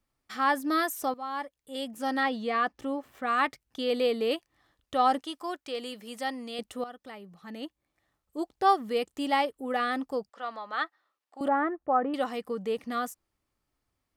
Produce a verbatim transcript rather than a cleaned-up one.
जहाजमा सवार एकजना यात्रु फ्राट केलेले टर्कीको टेलिभिजन नेटवर्कलाई भने, उक्त व्यक्तिलाई उडानको क्रममा कुरान पढिरहेको देख्न